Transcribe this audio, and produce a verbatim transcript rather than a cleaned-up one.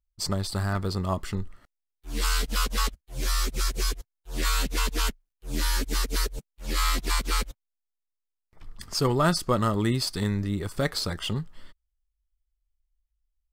It's nice to have as an option. So last but not least, in the effects section,